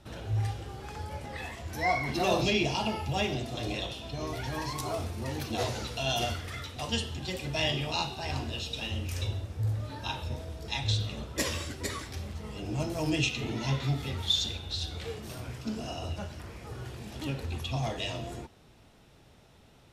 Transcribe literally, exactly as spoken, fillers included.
Yeah, you know me, I don't play anything else. Tell, tell us about it. No, uh, oh, this particular banjo, I found this banjo by accident in Monroe, Michigan in nineteen fifty-six. Uh, I took a guitar down